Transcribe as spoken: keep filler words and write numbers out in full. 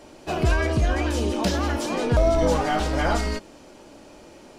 Going half and half?